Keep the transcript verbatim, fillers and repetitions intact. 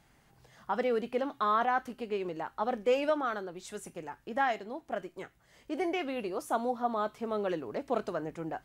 അവരെ ഒരിക്കലും ആരാധിക്കുകയുമില്ല. അവർ ദൈവമാണെന്ന് വിശ്വസിക്കില്ല. ഇതായിരുന്നു പ്രതിജ്ഞ. ഇതിന്റെ വീഡിയോ സമൂഹ മാധ്യമങ്ങളിലൂടെ പുറത്തു വന്നിട്ടുണ്ട്.